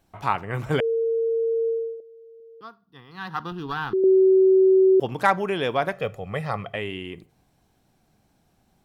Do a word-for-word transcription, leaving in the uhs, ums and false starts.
ผ่านกันมาแล้วก็อย่างง่ายๆครับก็คือว่าผมกล้าพูดได้เลยว่าถ้าเกิดผมไม่ทำไอ้